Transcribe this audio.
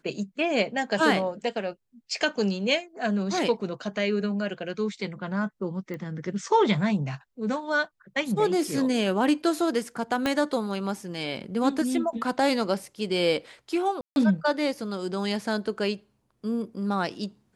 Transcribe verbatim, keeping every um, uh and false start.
っていて、なんかその、はい、だから近くにね、あの、四国の硬いうどんがあるからどうしてんのかなと思ってたんだけど、そうじゃないんだ。うどんは硬いんだ、そうですね。割とそうです。硬めだと思いますね。で、私も硬いのが好きで、基本大阪でそのうどん屋さんとかい、ん、まあ行っ